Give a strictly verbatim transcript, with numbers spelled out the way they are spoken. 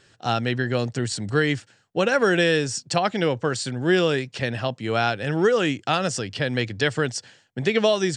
Uh, maybe you're going through some grief, whatever it is, talking to a person really can help you out and really honestly can make a difference. I mean, think of all these